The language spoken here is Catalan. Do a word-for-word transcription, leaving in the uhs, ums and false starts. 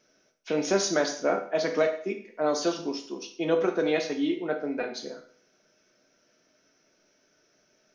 Francesc Mestre és eclèctic en els seus gustos i no pretenia seguir una tendència.